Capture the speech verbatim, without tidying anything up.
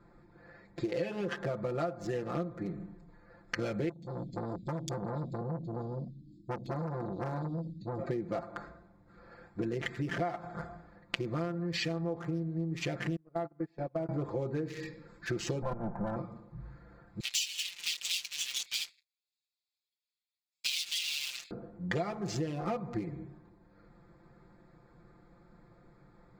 כי ערך קבלת זעיר אנפין כלבי כלפי וק, ולכפיכך כיוון שהמוחים נמשכים רק בשבת וחודש שהוא סוד המקרא, גם זעיר אנפין